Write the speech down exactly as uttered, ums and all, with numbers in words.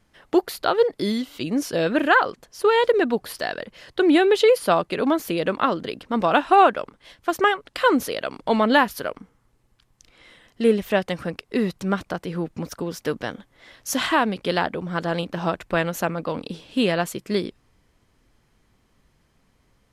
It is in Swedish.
Bokstaven Y finns överallt. Så är det med bokstäver. De gömmer sig i saker och man ser dem aldrig. Man bara hör dem. Fast man kan se dem om man läser dem. Lillefröten sjönk utmattat ihop mot skolstubben. Så här mycket lärdom hade han inte hört på en och samma gång i hela sitt liv.